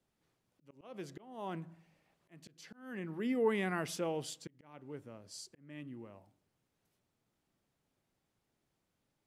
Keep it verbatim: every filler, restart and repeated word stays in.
The love is gone, and to turn and reorient ourselves to God with us, Emmanuel.